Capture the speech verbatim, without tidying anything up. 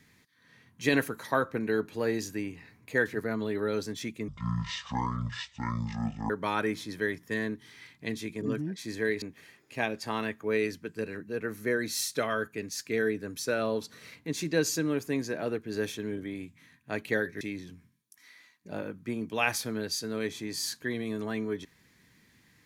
Jennifer Carpenter plays the character of Emily Rose, and she can do strange things with her body. She's very thin, and she can look mm-hmm. like she's very catatonic ways, but that are that are very stark and scary themselves. And she does similar things that other possession movie uh, characters. She's uh, being blasphemous in the way she's screaming in language.